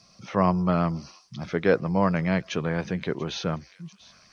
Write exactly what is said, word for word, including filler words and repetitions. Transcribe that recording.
from, um, I forget the morning actually, I think it was um,